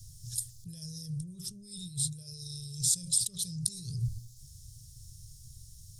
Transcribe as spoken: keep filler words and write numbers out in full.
La de Bruce Willis, la de Sexto Sentido.